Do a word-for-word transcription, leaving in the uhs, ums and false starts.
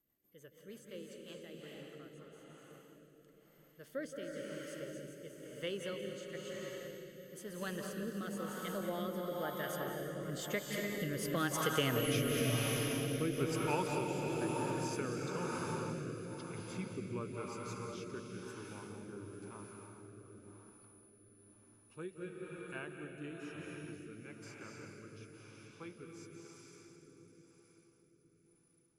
is a three-stage anti-brain process. The first stage of homeostasis is vasoconstriction. This is when the smooth muscles in the walls of the blood vessel constrict in response to damage. Platelets also secrete serotonin and keep the blood vessels constricted for a long period of time. Platelet aggregation is the next step in which platelets